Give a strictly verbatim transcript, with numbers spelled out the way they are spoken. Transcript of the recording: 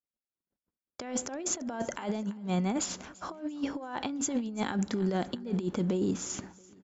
There are stories about Adan Jimenez, Hori Hua, and Zarina Abdullah in the database.